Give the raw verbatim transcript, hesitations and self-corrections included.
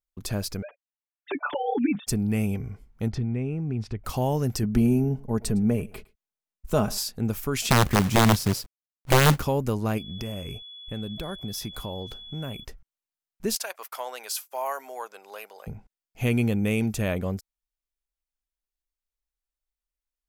Old Testament. To call means to name, and to name means to call into being or to make. Thus, in the first chapter of Genesis, God called the light day, and the darkness he called night. This type of calling is far more than labeling, hanging a name tag on